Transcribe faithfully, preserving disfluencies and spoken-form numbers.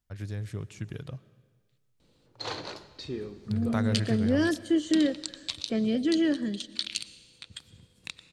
之间是有区别的。嗯、大概是这个样子。感觉就是感觉就是很